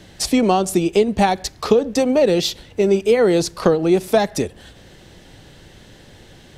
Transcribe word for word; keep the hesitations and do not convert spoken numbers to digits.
next few months, the impact could diminish in the areas currently affected.